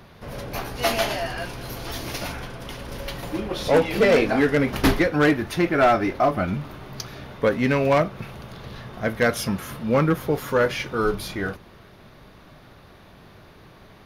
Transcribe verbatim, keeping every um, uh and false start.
We will see okay, you we're gonna we're getting ready to take it out of the oven, but you know what? I've got some wonderful fresh herbs here.